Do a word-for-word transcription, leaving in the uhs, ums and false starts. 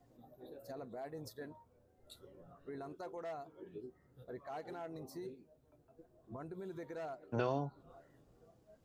చాలా bad incident. వీళ్ళంతా కూడా మరి కాకినాడ నుంచి బంటుమిల్లి దగ్గర